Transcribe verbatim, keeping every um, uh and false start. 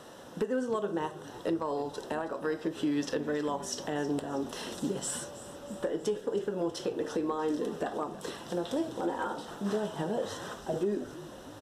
But there was a lot of math involved, and I got very confused and very lost, and um, yes, but definitely for the more technically minded, that one. And I've left one out. Do I have it? I do.